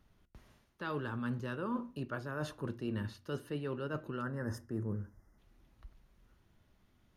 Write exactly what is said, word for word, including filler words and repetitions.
Taula, menjador i pesades cortines, tot feia olor de colònia d'espígol.